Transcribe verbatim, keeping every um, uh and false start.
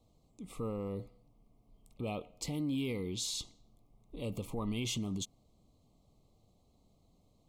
for about ten years at the formation of the